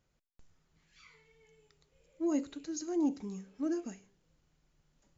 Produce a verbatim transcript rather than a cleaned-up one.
ой кто то звонит мне ну давай